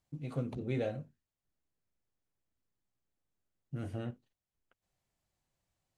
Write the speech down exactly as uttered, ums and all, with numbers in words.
y con tu vida, ¿no? Ujú.